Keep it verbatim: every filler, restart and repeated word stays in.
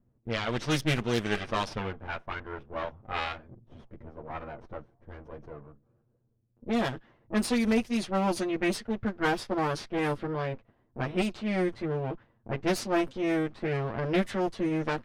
Yeah, which leads me to believe that it's also in Pathfinder as well, uh, just because a lot of that stuff translates over. Yeah, and so you make these rolls, and you basically progress them on a scale from, like, I hate you to I dislike you to a neutral to you, that